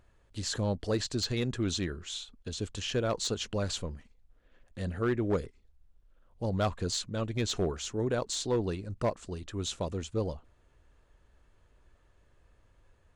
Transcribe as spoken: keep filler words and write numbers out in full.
Giscon placed his hand to his ears, as if to shut out such blasphemy, and hurried away, while Malchus, mounting his horse, rode out slowly and thoughtfully to his father's villa.